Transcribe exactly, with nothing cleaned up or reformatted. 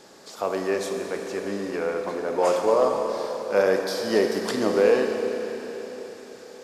travaillait sur des bactéries dans des laboratoires, qui a été prix Nobel.